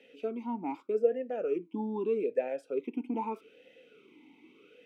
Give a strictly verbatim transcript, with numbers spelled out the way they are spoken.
کمی هم وقت بذارین برای دوره درس‌هایی که تو طول هفته